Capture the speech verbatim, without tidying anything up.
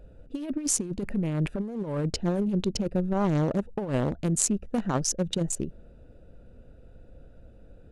He had received a command from the Lord telling him to take a vial of oil and seek the house of Jesse.